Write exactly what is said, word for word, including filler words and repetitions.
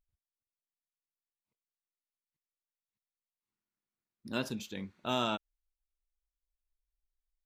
That's interesting. Uh,